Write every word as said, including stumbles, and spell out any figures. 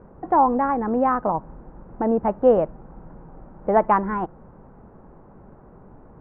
จองได้นะไม่ยากหรอกมันมีแพ็กเกจจะจัดการให้